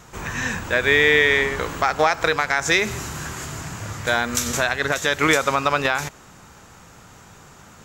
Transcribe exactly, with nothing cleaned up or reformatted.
Jadi Pak Kuat terima kasih, dan saya akhiri saja dulu ya teman-teman ya.